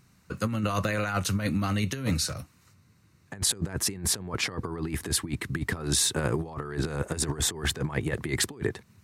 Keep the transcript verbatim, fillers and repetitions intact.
them, and are they allowed to make money doing so? And so that's in somewhat sharper relief this week because uh, water is a, is a resource that might yet be exploited.